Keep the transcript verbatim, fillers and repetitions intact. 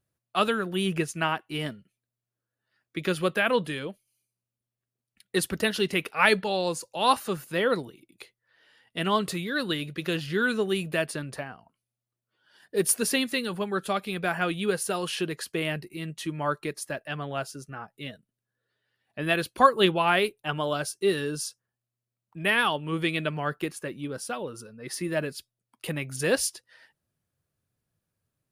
other league is not in. Because what that'll do is potentially take eyeballs off of their league and onto your league because you're the league that's in town. It's the same thing of when we're talking about how U S L should expand into markets that M L S is not in. And that is partly why M L S is now moving into markets that U S L is in. They see that it can exist.